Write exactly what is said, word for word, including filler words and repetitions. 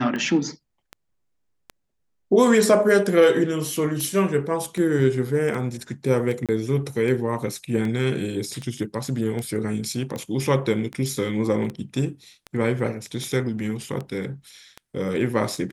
genre de choses. Oui, oui, ça peut être une solution. Je pense que je vais en discuter avec les autres et voir ce qu'il y en a. Et si tout se passe bien, on sera ici. Parce que ou soit euh, nous tous, euh, nous allons quitter, il va, il va rester seul, ou bien soit euh, euh, il va se